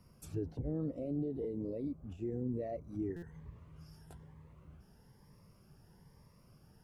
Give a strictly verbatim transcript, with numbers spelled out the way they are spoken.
The term ended in late June that year.